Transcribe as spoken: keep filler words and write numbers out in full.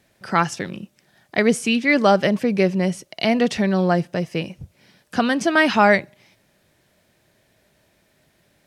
cross for me. I receive your love and forgiveness and eternal life by faith. Come into my heart